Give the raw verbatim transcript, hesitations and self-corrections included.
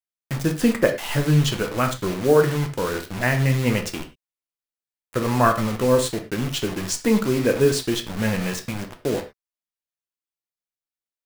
And to think that heaven should at last reward him for his magnanimity. For the mark on the dorsal fin showed distinctly that this fish had been in his hand before.